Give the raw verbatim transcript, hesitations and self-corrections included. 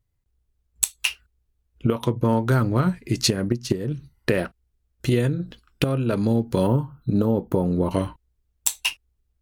Luoko bongo gangwa I ceng abicel tek pien tol lamo bongo nongo opong woko.